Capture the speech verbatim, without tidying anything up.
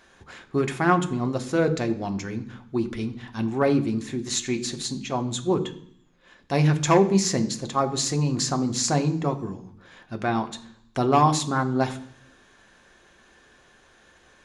who had found me on the third day wandering, weeping and raving through the streets of St John's Wood. They have told me since that I was singing some insane doggerel about the last man left